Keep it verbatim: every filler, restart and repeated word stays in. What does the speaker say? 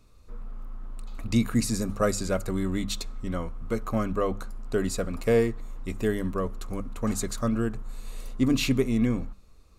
decreases in prices after we reached, you know, Bitcoin broke thirty-seven K, Ethereum broke twenty-six hundred, even Shiba Inu